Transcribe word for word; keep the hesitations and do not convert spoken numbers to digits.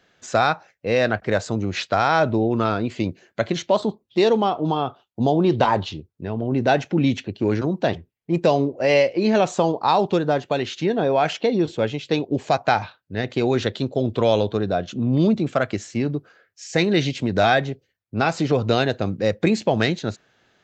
é na criação de um Estado, ou na, enfim, para que eles possam ter uma, uma, uma unidade, né, uma unidade política que hoje não tem. Então, é, em relação à autoridade palestina, eu acho que é isso. A gente tem o Fatah, né, que hoje é quem controla a autoridade, muito enfraquecido, sem legitimidade, na Cisjordânia, é, principalmente na